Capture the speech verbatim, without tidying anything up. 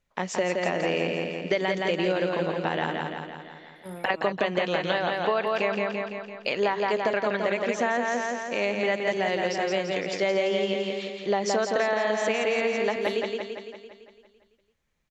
acerca de, de la anterior como para, para comprender la nueva, porque las que te recomendaré quizás es mirarte la de los Avengers, ya de ahí las otras series, las películas